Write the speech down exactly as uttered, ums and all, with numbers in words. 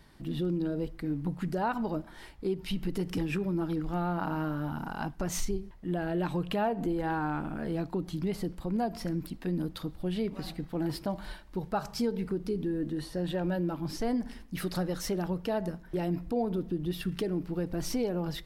de zones avec beaucoup d'arbres, et puis peut-être qu'un jour on arrivera à, à passer la, la rocade et à, et à continuer cette promenade. C'est un petit peu notre projet, parce que pour l'instant, pour partir du côté de, de Saint-Germain-de-Marencennes, il faut traverser la rocade. Il y a un pont dessous lequel on pourrait passer, alors est-ce